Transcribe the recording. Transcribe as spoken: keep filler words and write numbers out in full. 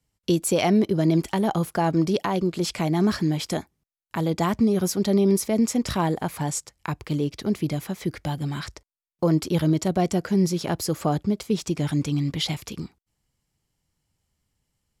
E C M übernimmt alle Aufgaben, die eigentlich keiner machen möchte. Alle Daten Ihres Unternehmens werden zentral erfasst, abgelegt und wieder verfügbar gemacht. Und Ihre Mitarbeiter können sich ab sofort mit wichtigeren Dingen beschäftigen.